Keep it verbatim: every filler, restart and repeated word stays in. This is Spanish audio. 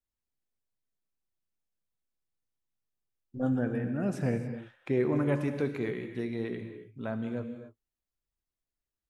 Ándale, ¿no? O sea, que un gatito y que llegue la amiga